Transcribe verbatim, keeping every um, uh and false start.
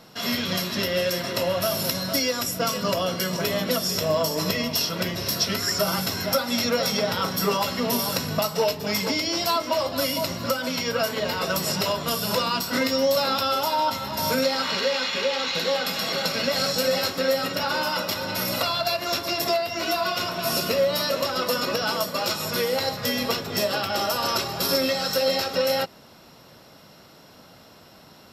Остановим время в солнечных часах. Два мира я открою, подводный и надводный. Два мира рядом, словно два крыла. Лет, лет, лет, лет, лет, лет, лета. Подарю тебе я с первого до последнего дня. Лет, лет, лет.